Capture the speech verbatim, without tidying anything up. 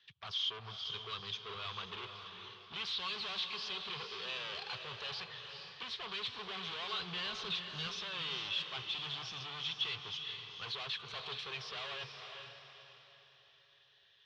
Passou muito tranquilamente pelo Real Madrid. Lições, eu acho que sempre é, acontecem, principalmente para o Guardiola nessas, nessas partidas decisivas de Champions. Mas eu acho que o fator diferencial é